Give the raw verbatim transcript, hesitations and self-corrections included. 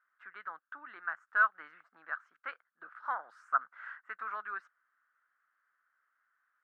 postulé dans tous les masters des universités de France. C'est aujourd'hui aussi